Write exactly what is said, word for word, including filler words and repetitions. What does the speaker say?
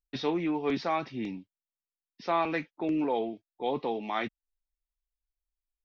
大嫂要去沙田沙瀝公路嗰度買